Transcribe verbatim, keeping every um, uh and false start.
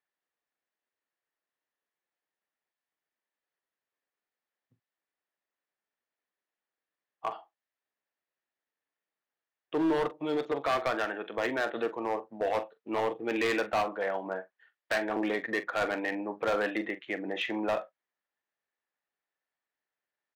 तुम नॉर्थ में मतलब कहाँ कहाँ जाने चाहते हो भाई? मैं तो देखो नॉर्थ बहुत नॉर्थ में लेह लद्दाख गया हूं मैं, पैंगोंग लेक देखा है मैंने, नुब्रा वैली देखी है मैंने, शिमला।